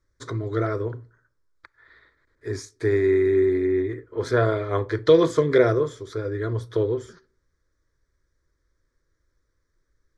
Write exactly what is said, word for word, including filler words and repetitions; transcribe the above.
como grado, este, o sea, aunque todos son grados, o sea, digamos todos,